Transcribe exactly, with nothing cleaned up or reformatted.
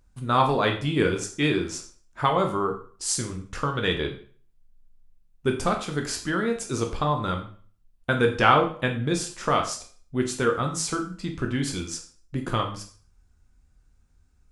novel ideas is, however, soon terminated. The touch of experience is upon them, and the doubt and mistrust which their uncertainty produces becomes